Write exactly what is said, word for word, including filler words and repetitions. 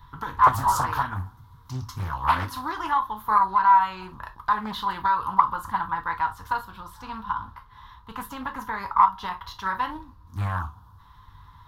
But that's some kind of detail, right? And it's really helpful for what I initially wrote and what was kind of my breakout success, which was steampunk. Because steampunk is very object-driven. Yeah.